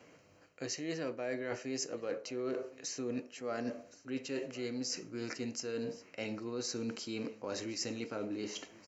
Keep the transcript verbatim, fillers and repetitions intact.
A series of biographies about Teo Soon Chuan Richard James Wilkinson and Goh Soo Khim was recently published